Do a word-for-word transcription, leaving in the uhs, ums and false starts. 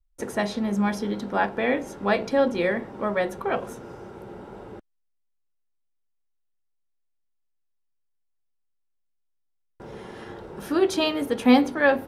Succession is more suited to black bears, white-tailed deer, or red squirrels. Food chain is the transfer of